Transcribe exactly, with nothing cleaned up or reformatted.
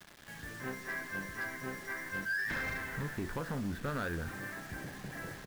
Ok, trois cent douze, pas mal.